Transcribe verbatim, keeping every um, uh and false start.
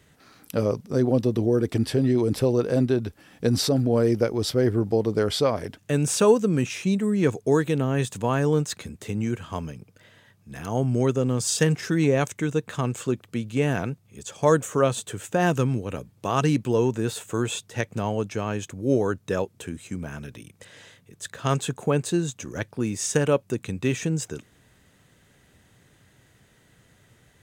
Uh, they wanted the war to continue until it ended in some way that was favorable to their side. And so the machinery of organized violence continued humming. Now, more than a century after the conflict began, it's hard for us to fathom what a body blow this first technologized war dealt to humanity. Its consequences directly set up the conditions that